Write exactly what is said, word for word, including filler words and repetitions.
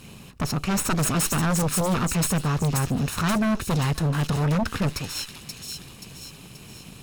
Das Orchester des S W R Sinfonieorchester Baden-Baden und Freiburg, die Leitung hat Roland Klöttich.